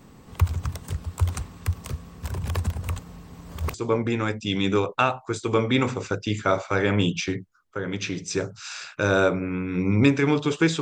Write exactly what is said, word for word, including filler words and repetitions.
Questo bambino è timido. Ah, questo bambino fa fatica a fare amici, fare amicizia. Ehm, mentre molto spesso